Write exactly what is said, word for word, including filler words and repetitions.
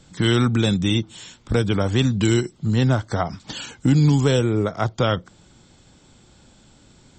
véhicules blindés près de la ville de Ménaka. Une nouvelle attaque